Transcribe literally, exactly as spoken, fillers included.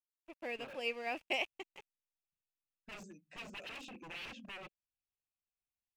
prefer the flavor of it. Because the, the Asian, the Asian